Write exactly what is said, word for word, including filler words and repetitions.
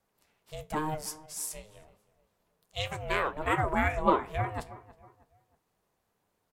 He does see you. Even now, no matter where you are, here in this